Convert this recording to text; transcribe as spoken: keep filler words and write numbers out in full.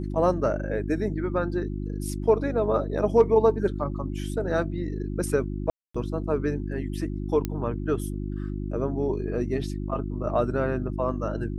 falan da e, dediğin gibi bence e, spor değil ama yani hobi olabilir kankam. Düşünsene ya bir mesela bak sorsan tabii benim e, yükseklik korkum var biliyorsun. Ya ben bu e, gençlik parkında adrenalinle falan da hani